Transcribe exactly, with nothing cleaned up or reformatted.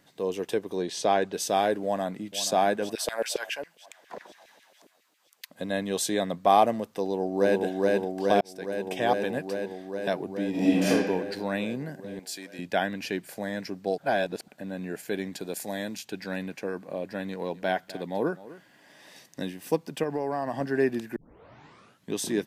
Those are typically side to side, one on each side of the center section. And then you'll see on the bottom with the little red, little red, little plastic red, cap red, in it, red, red, that would be the turbo drain. You can see the diamond-shaped flange would bolt, and then you're fitting to the flange to drain the turbo, uh, drain the oil back to the motor. And as you flip the turbo around one hundred eighty degrees, you'll see a